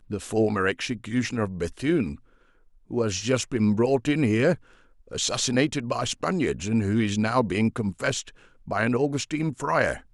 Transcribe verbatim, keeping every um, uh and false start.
the former executioner of Bethune, who has just been brought in here, assassinated by Spaniards, and who is now being confessed by an Augustine friar.